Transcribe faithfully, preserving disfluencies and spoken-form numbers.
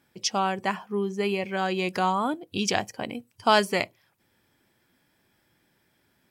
چهارده روزه رایگان ایجاد کنید. تازه